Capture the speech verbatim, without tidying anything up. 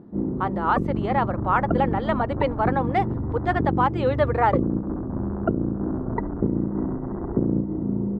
அந்த ஆசிரியர் அவர் பாடத்துல நல்ல மதிப்பெண் வரணும்னு புத்தகத்தை பார்த்து எழுத விடுறாரு.